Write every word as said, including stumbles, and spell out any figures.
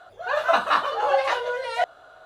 รู้แล้วรู้แล้ว